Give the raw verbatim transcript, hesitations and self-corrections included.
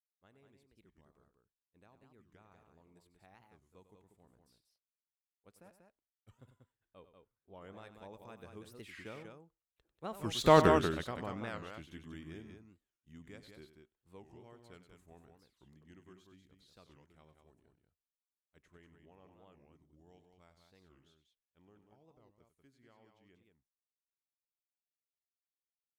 My name is Peter Barber, and I'll be your guide along this path of vocal performance. What's that? Oh, why am I qualified to host this show? Well, for starters, I got my master's degree in, you guessed it, vocal arts and performance from the University of Southern California. I trained one-on-one with world-class singers and learned all about the physiology and